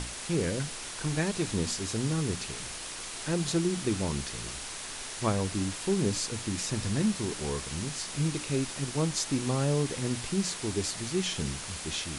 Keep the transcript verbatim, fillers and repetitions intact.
Here, combativeness is a nullity, absolutely wanting, while the fullness of the sentimental organs indicate at once the mild and peaceful disposition of the she.